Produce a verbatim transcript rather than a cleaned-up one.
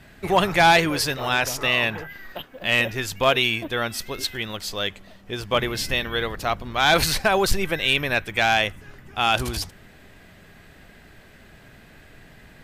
One guy who was in Last Stand, and his buddy, they're on split screen, looks like his buddy was standing right over top of him. I was I wasn't even aiming at the guy uh, who was